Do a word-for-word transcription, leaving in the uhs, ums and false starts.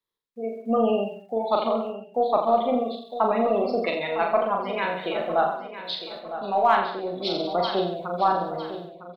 มึงกูขอโทษกูขอโทษที่ทำให้มึงรู้สึกอย่างนั้นแล้วก็ทำให้งานเสียแบบเมื่อวานกูอยู่ประชุมทั้งวันเลย